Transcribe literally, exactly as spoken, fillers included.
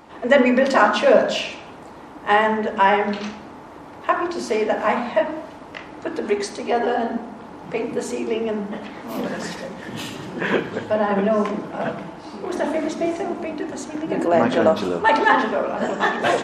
And then we built our church. And I'm happy to say that I helped put the bricks together and paint the ceiling and all the rest of it. But I'm no... Uh, who was that famous painter who painted the ceiling? Michelangelo. Michelangelo.